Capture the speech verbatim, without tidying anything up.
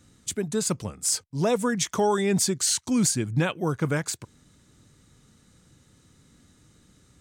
disciplines. Leverage Corient's exclusive network of experts.